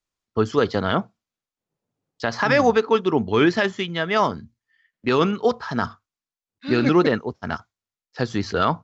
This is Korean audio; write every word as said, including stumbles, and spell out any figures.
벌 수가 있잖아요. 자, 사백, 음. 오백 골드로 뭘 살 수 있냐면 면 옷 하나, 면으로 된 옷 하나 살 수 있어요.